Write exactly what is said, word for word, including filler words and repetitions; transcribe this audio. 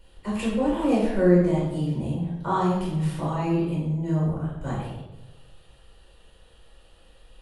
After what I had heard that evening, I confide in no one, buddy.